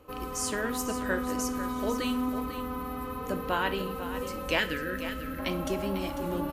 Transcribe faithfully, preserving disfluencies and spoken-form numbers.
It serves the purpose of holding the body together and giving it mobility.